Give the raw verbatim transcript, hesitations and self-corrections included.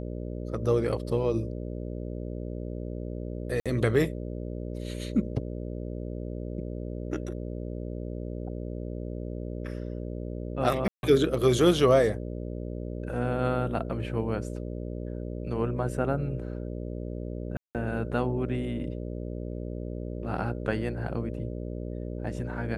خد دوري ابطال. آه، امبابي. عندك اه غير غير جورج وايا. آه، لا مش هو يا اسطى. نقول مثلا آه دوري. لا هتبينها قوي دي. عايزين حاجة